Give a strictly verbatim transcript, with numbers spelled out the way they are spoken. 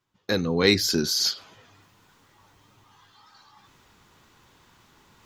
An oasis.